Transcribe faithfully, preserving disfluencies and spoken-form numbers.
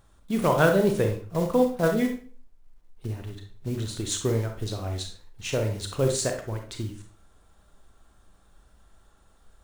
You've not heard anything, Uncle, have you? He added, needlessly screwing up his eyes and showing his close-set white teeth.